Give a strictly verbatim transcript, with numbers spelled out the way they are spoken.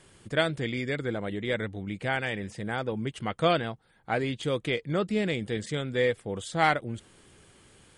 El líder de la mayoría republicana en el Senado, Mitch McConnell, ha dicho que no tiene intención de forzar un